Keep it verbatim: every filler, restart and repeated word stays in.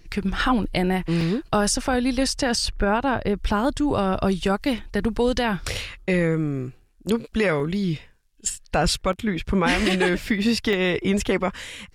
København, Anna. Mm-hmm. Og så får jeg lige lyst til at spørge dig, øh, plejede du at, at jogge, da du boede der? Øhm, nu bliver jeg jo lige... Der er spotlys på mig og mine fysiske egenskaber.